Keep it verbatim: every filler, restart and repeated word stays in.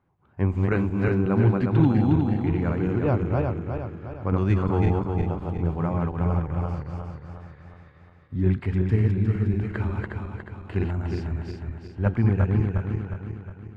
Enfrente de la multitud quería apedrearla, cuando dijo que mejoraba las palabras. Y el que te indicaba que la primera